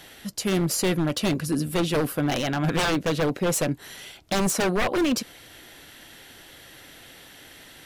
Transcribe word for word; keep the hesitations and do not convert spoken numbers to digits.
the term serve and return because it's visual for me and I'm a very visual person. And so what we need to